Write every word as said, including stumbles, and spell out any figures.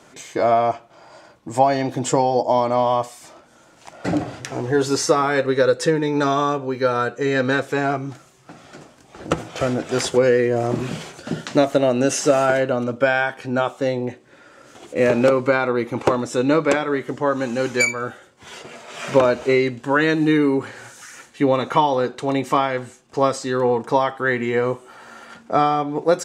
Uh, volume control on off. Um, here's the side. We got a tuning knob. We got A M F M. Turn it this way. Um, nothing on this side. On the back, nothing. And no battery compartment. So no battery compartment, no dimmer. But a brand new, if you want to call it, twenty-five plus year old clock radio. Um, let's